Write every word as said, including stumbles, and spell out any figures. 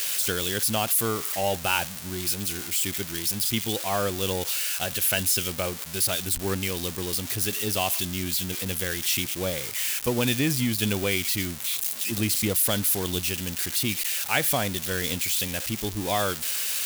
earlier, it's not for all bad reasons or, or stupid reasons. People are a little uh, defensive about this uh, this word neoliberalism because it is often used in a, in a very cheap way. But when it is used in a way to at least be a front for legitimate critique, I find it very interesting that people who are